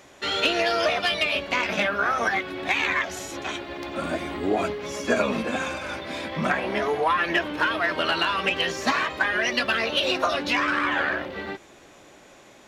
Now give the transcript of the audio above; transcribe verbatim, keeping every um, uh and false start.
Eliminate that heroic past. I want Zelda. My new wand of power will allow me to zap her into my evil jar.